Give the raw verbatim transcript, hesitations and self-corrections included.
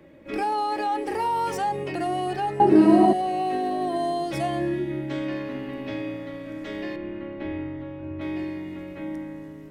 Brot und Rosen, Brot und Rosen.